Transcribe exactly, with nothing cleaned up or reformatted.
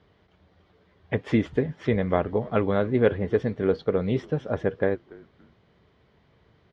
Existe, sin embargo, algunas divergencias entre los cronistas acerca de su destino.